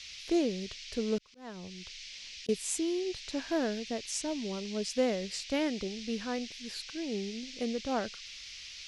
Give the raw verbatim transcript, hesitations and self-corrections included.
feared to look round. It seemed to her that someone was there standing behind the screen in the dark.